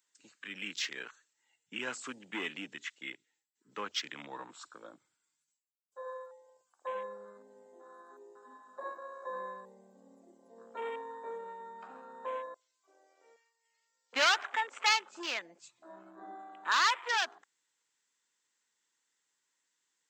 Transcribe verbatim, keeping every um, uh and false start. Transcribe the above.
и в приличиях, и о судьбе Лидочки, дочери Муромского. Петр Константинович, а, Петр?